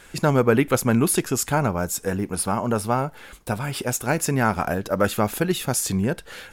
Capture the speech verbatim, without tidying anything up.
Ich habe mir überlegt, was mein lustigstes Karnevalserlebnis war und das war, da war ich erst dreizehn Jahre alt, aber ich war völlig fasziniert.